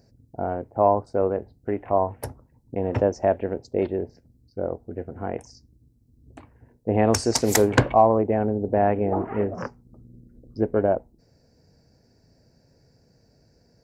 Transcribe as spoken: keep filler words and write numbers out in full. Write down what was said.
uh, tall, so that's pretty tall, and it does have different stages, so for different heights. The handle system goes all the way down into the bag and is zippered up.